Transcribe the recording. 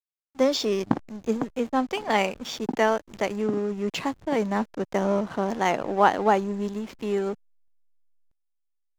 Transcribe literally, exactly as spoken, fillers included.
Then she it's it's something like she tell that you you trust her enough to tell her like what what you really feel.